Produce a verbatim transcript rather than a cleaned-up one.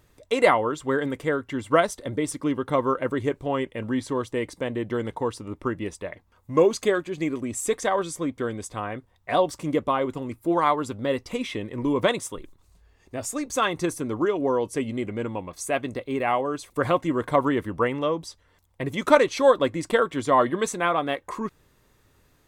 eight hours wherein the characters rest and basically recover every hit point and resource they expended during the course of the previous day. Most characters need at least six hours of sleep during this time. Elves can get by with only four hours of meditation in lieu of any sleep. Now, sleep scientists in the real world say you need a minimum of seven to eight hours for healthy recovery of your brain lobes. And if you cut it short like these characters are, you're missing out on that crucial